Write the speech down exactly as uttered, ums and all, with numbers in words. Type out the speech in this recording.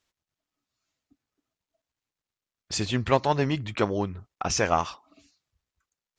C'est une plante endémique du Cameroun, assez rare.